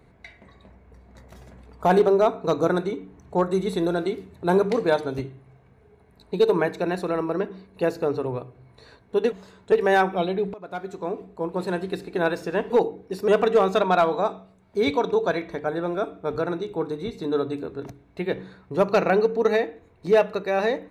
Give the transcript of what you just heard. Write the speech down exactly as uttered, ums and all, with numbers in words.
कालीबंगा, घग्गर नदी, कोटदीजी, सिंधु नदी, रंगपुर, ब्यास नदी। ठीक है, तो मैच करना है सोलह नंबर में, क्या इसका आंसर होगा। तो देखो, तो मैं आपको ऑलरेडी ऊपर बता भी चुका हूँ कौन कौन सी नदी किसके किनारे स्थित है। वो इसमें यहाँ पर जो आंसर हमारा होगा एक और दो करेक्ट है, कालीबंगा, घग्गर नदी, कोटदीजी, सिंधु नदी का। ठीक है, जो आपका रंगपुर है ये आपका क्या है,